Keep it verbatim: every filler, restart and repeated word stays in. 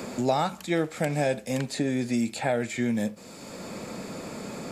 lock your printhead into the carriage unit.